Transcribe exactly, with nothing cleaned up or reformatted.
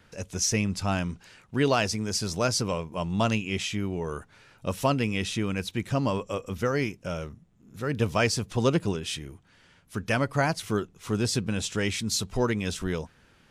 At the same time, realizing this is less of a, a money issue or a funding issue, and it's become a, a very, uh, very divisive political issue for Democrats, for, for this administration supporting Israel.